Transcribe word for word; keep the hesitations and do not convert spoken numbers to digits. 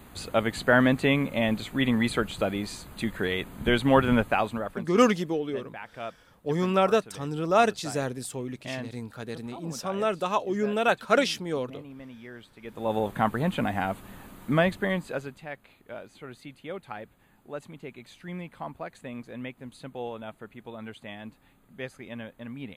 of experimenting and just reading research studies to create. There's more than a thousand references. Görür gibi oluyorum. Oyunlarda tanrılar çizerdi soylu kişilerin kaderini. İnsanlar daha oyunlara karışmıyordu. My experience as a tech uh, sort of C T O type lets me take extremely complex things and make them simple enough for people to understand, basically in a in a meeting.